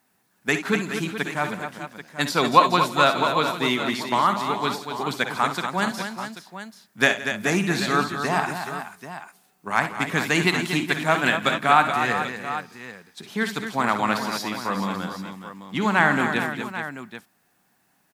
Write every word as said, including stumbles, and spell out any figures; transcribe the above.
They couldn't keep the covenant. And so what was the what was the response? What was what was the consequence? That they deserved death, right? Because they didn't keep the covenant, but God did. So here's the point I want us to see for a moment. You and I are no different.